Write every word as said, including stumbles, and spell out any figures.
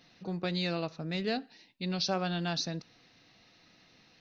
companyia de la femella i no saben anar sense